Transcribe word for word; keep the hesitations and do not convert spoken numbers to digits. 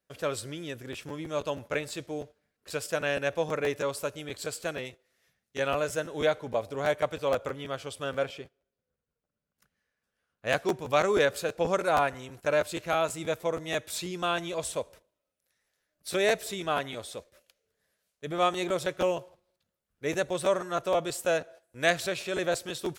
chtěl zmínit, když mluvíme o tom principu křesťané, nepohrdejte ostatními křesťany, je nalezen u Jakuba v druhé kapitole, prvním až osmém verši. A Jakub varuje před pohrdáním, které přichází ve formě přijímání osob. Co je přijímání osob? Kdyby vám někdo řekl, dejte pozor na to, abyste nehřešili ve smyslu